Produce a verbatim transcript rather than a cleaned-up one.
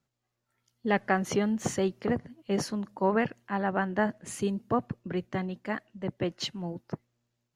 La canción "Sacred" es un cover a la banda synthpop británica Depeche Mode.